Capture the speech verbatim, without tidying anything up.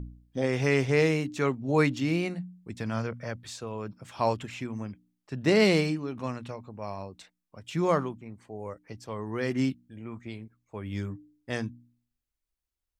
Hey, hey, hey, it's your boy Gene with another episode of How to Human. Today, we're going to talk about what you are looking for. It's already looking for you. And